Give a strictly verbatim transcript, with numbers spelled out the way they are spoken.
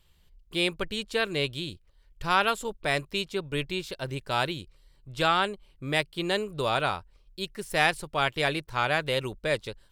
केम्पटी झरने गी ठारां सौ पैंती च ब्रिटिश अधिकारी जान मेकिनन द्वारा इक सैर-सपाटे आह्‌ली थाह्‌रै दे रूपै च